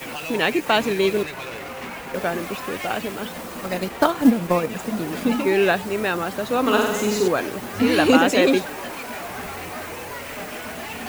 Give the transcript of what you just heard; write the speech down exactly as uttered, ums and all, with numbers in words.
Minäkin pääsin liikunnan. Jokainen pystyy pääsemään. Okei, eli tahdon voimasta kiinni. Kyllä, nimenomaan sitä suomalaista sisua. Sillä pääsee pitää.